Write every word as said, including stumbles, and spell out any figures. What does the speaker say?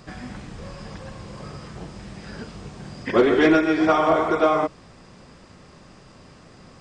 worry बेननि जी साहब इक़्तिदार